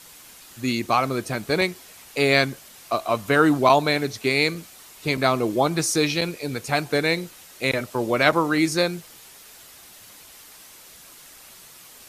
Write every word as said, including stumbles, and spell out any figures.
the bottom of the tenth inning, and a, a very well-managed game came down to one decision in the tenth inning, and for whatever reason,